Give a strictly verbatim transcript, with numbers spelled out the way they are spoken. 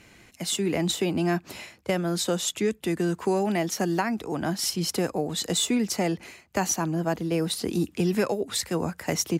asylansøgninger. Dermed så styrtdykkede kurven altså langt under sidste års asyltal. Der samlet var det laveste i elleve år, skriver Kristeligt